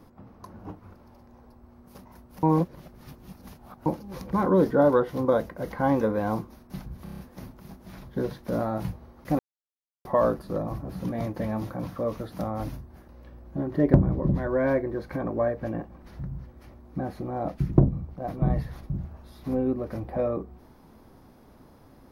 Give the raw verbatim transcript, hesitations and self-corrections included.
Well, I'm not really dry brushing, but I, I kind of am. Just uh, kind of parts, though. That's the main thing I'm kind of focused on. And I'm taking my my rag and just kind of wiping it, messing up that nice, smooth-looking coat.